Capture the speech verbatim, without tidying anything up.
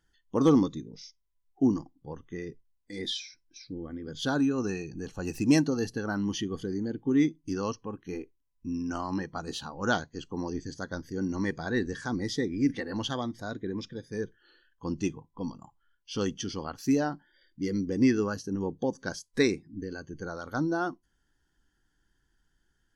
Por dos motivos. Uno, porque es su aniversario de, del fallecimiento de este gran músico Freddie Mercury, y dos, porque no me pares ahora, que es como dice esta canción, no me pares, déjame seguir, queremos avanzar, queremos crecer contigo, cómo no. Soy Chuso García, bienvenido a este nuevo podcast T de la Tetera de Arganda.